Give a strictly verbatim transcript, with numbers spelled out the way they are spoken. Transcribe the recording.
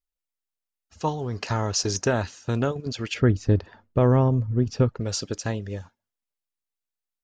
Following Carus's death, the Nomans retreated; Bahram retook Mesopotamia.